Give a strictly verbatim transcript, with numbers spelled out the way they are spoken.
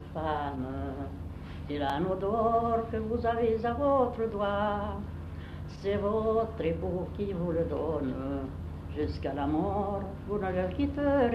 Femme, il anneau d'or que vous avez à votre doigt, c'est votre époux qui vous le donne. Jusqu'à la mort, vous ne le quitterez